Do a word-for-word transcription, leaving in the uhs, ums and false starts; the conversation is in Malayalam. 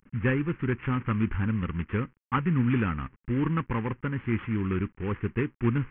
ജൈവ സുരക്ഷാ സംവിധാനം നിർമ്മിച്ച് അതിനുള്ളിലാണ് പൂർണ്ണ പ്രവർത്തനശേഷിയുള്ള ഒരു കോശത്തെ പുനഃ